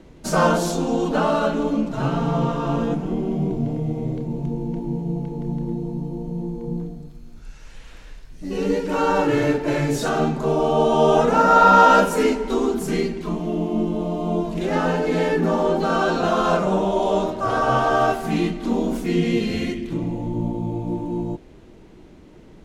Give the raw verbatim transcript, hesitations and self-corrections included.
Sasso da lontano, il cane pensa ancora, zitto zitto, che alieno dalla rotta, fitto fitto.